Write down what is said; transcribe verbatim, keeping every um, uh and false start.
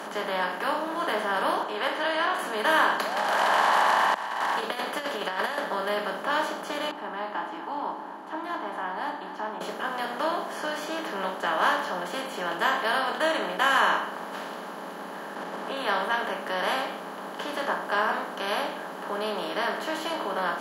국제대학교 홍보대사로 이벤트를 열었습니다. 이벤트 기간은 오늘부터 십칠일 금요일까지고 참여 대상은 이천이십 학년도 수시 등록자와 정시 지원자 여러분들입니다. 이 영상 댓글에 퀴즈 답과 함께 본인 이름, 출신 고등학교